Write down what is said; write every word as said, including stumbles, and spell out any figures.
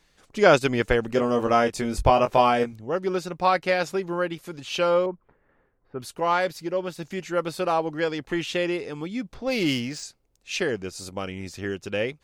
Would you guys do me a favor? Get on over to iTunes, Spotify, wherever you listen to podcasts. Leave them ready for the show. Subscribe so you don't miss a future episode. I will greatly appreciate it. And will you please share this with somebody who needs to hear it today?